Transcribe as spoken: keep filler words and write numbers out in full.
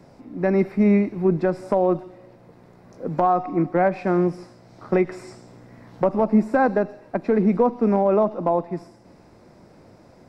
than if he would just sold bulk impressions, clicks. But what he said that actually he got to know a lot about his